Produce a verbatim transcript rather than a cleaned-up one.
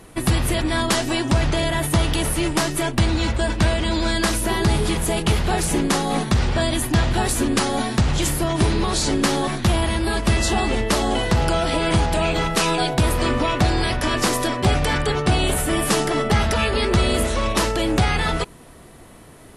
Now every word that I say gets you worked up and you feel hurt, and when I'm silent you take it personal, but it's not personal. You're so emotional, getting uncontrollable. Go ahead and throw the phone against the wall when I call just to pick up the pieces and come back on your knees, hoping that I'll be